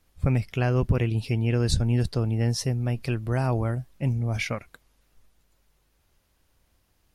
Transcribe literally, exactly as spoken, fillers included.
Fue mezclado por el ingeniero de sonido estadounidense Michael Brauer en Nueva York.